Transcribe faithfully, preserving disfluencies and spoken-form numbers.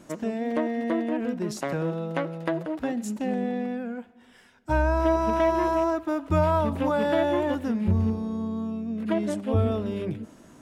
There they stop and stare up above where the moon is whirling.